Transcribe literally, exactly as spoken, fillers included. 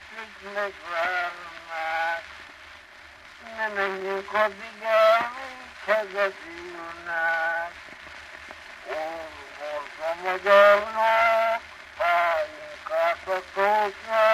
من خبيئة كذبنا ومجرنا فإن كفتونا